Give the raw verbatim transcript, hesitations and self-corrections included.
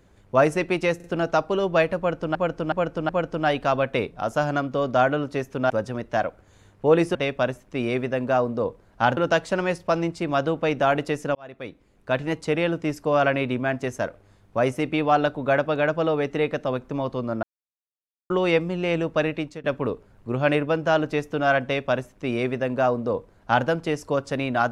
YCP చేస్తున్న తప్పులు బయటపడుతున్న పడుతున్న పడుతున్న పడుతున్నాయి కాబట్టి అసహనంతో దాడులు చేస్తున్న ధ్వజమెత్తారు. పోలీసు పరిస్థితి ఏ విధంగా ఉందో అర్ధులు తక్షణమే స్పందించి మధుపై దాడి చేసిన వారిపై కఠిన చర్యలు తీసుకోవాలని డిమాండ్ చేశారు. వైసీపీ వాళ్లకు గడప గడపలో వ్యతిరేకత వ్యక్తమవుతోందన్నారు. ఎమ్మెల్యేలు పర్యటించేటప్పుడు గృహ నిర్బంధాలు చేస్తున్నారంటే పరిస్థితి ఏ విధంగా ఉందో అర్థం చేసుకోవచ్చని